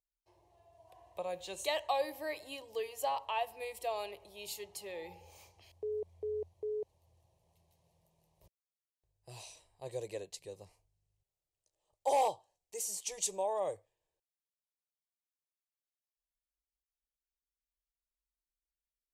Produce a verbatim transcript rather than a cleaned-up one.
But I just... Get over it, you loser. I've moved on. You should too. I gotta get it together. Oh! This is due tomorrow!